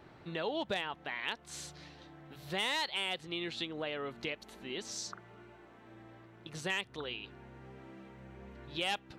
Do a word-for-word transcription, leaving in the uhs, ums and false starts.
know about that. That adds an interesting layer of depth to this. Exactly. Yep.